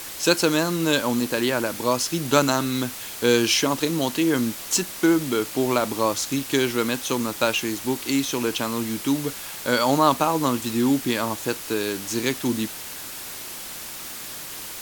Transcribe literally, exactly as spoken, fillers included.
Cette semaine, on est allé à la brasserie Donham. Euh, je suis en train de monter une petite pub pour la brasserie que je vais mettre sur notre page Facebook et sur le channel YouTube. Euh, on en parle dans la vidéo, puis en fait, euh, direct au début.